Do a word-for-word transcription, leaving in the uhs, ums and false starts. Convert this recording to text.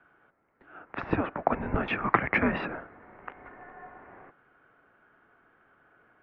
Все, спокойной ночи, выключайся.